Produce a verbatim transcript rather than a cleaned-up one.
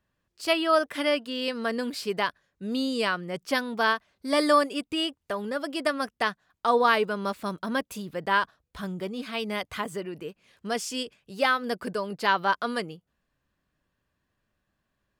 ꯆꯌꯣꯜ ꯈꯔꯒꯤ ꯃꯅꯨꯡꯁꯤꯗ ꯃꯤ ꯌꯥꯝꯅ ꯆꯪꯕ ꯂꯂꯣꯟ ꯏꯇꯤꯛ ꯇꯧꯅꯕꯒꯤꯗꯃꯛꯇ ꯑꯋꯥꯏꯕ ꯃꯐꯝ ꯑꯃ ꯊꯤꯕꯗ ꯐꯪꯒꯅꯤ ꯍꯥꯏꯅ ꯊꯥꯖꯔꯨꯗꯦ꯫ ꯃꯁꯤ ꯌꯥꯝꯅ ꯈꯨꯗꯣꯡꯆꯥꯕ ꯑꯃꯅꯤ꯫